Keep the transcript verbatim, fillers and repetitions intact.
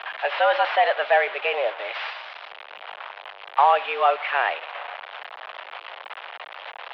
And so as I said at the very beginning of this, are you okay?